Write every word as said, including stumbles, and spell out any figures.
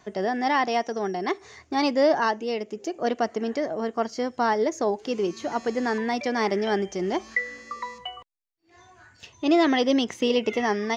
ഇട്ടത്. അന്നേരം അരയാത്തത് കൊണ്ട് തന്നെ ഞാനിത് ആദ്യം എടുത്തിട്ട് ഒരു പത്ത് മിനിറ്റ് ഒരു കുറച്ച് പാലിൽ സോക്ക് ചെയ്ത് വെച്ചു. അപ്പോൾ ഇത് നന്നായിട്ടൊന്ന് അരഞ്ഞ് വന്നിട്ടുണ്ട്. ഇനി നമ്മളിത് മിക്സിയിലിട്ടിട്ട് നന്നായി